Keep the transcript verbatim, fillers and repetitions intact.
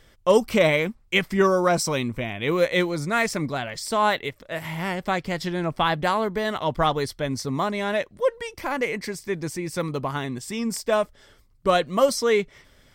okay if you're a wrestling fan. It, w- it was nice. I'm glad I saw it. If uh, if I catch it in a five dollar bin, I'll probably spend some money on it. Would be kind of interested to see some of the behind-the-scenes stuff, but mostly